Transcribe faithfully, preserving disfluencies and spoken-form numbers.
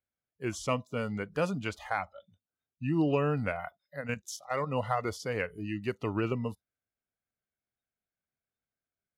is something that doesn't just happen. You learn that, and it's, I don't know how to say it. You get the rhythm of